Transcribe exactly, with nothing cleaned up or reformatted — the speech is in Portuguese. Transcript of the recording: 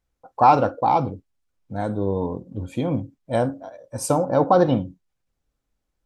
quadro a quadro, né, do, do filme, é, é, são, é o quadrinho.